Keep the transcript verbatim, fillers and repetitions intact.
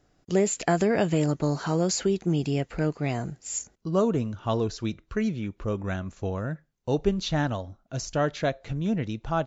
List other available Holosuite media programs. Loading Holosuite preview program for Open Channel, a Star Trek community podcast.